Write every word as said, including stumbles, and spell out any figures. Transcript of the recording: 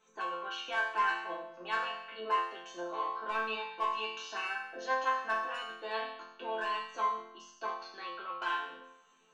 z całego świata o zmianach klimatycznych, o ochronie powietrza, rzeczach naprawdę, które są istotne globalnie.